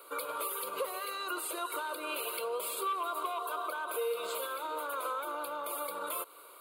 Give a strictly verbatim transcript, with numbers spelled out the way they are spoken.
Quero seu carinho, sua boca pra beijar.